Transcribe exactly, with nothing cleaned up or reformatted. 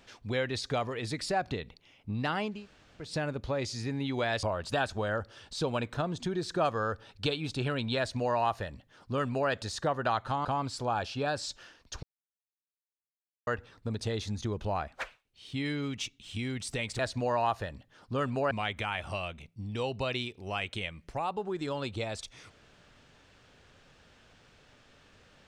where Discover is accepted. ninety percent of the places in the U S cards. That's where. So when it comes to Discover, get used to hearing yes more often. Learn more at discover.com slash yes. Limitations do apply. Huge, huge thanks to yes more often. Learn more. My guy Hug. Nobody like him. Probably the only guest